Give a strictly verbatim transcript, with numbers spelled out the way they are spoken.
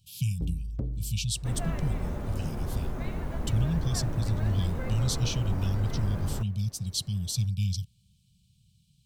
FanDuel, official sportsbook partner of the N F L. twenty-one plus and present in Ohio. Bonus issued and non-withdrawable free bets that expire seven days after.